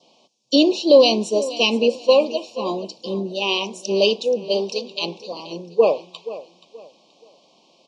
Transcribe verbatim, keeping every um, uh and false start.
Influences can be further found in Yang's later building and planning work.